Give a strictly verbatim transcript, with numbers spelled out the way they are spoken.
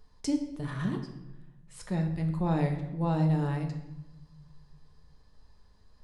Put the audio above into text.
"Did that?" Scrap inquired, wide-eyed.